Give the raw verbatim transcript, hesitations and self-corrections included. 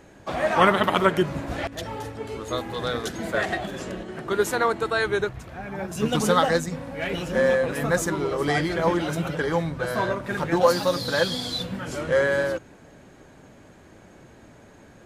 وانا بحب حضرتك جدا. كل سنه وانت طيب يا دكتور سامح. كل سنه وانت طيب يا دكتور. دكتور سامح غازي آه من الناس القليلين قوي اللي ممكن تلاقيهم حبيبوا اي طالب في العلم. آه